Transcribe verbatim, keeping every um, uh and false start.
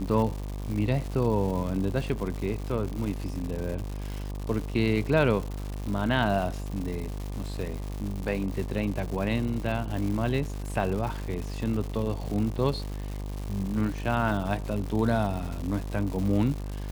Do. Mirá esto en detalle porque esto es muy difícil de ver. Porque, claro, manadas de, no sé, veinte, treinta, cuarenta animales salvajes yendo todos juntos, ya a esta altura no es tan común.